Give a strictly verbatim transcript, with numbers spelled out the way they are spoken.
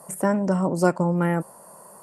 Sen daha uzak olmaya